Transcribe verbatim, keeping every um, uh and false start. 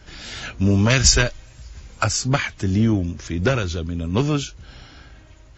ممارسة أصبحت اليوم في درجة من النضج